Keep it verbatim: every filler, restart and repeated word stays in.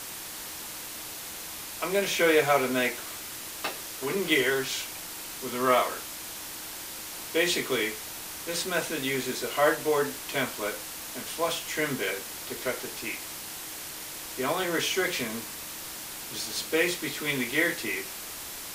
I'm going to show you how to make wooden gears with a router. Basically, this method uses a hardboard template and flush trim bit to cut the teeth. The only restriction is the space between the gear teeth,